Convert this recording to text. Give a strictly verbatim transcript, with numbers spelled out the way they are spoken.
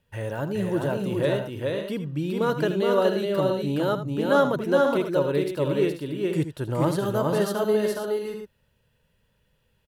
हैरानी हो जाती है कि बीमा करने वाली कंपनियां बिना मतलब के कवरेज के लिए कितना ज़्यादा पैसा ले लेती हैं।